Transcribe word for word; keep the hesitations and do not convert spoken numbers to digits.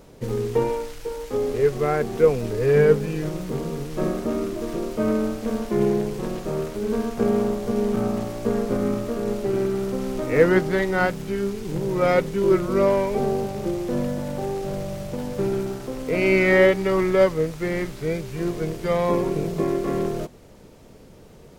if I don't have you. Everything I do, I do it wrong. Ain't had no loving, babe, since you've been gone.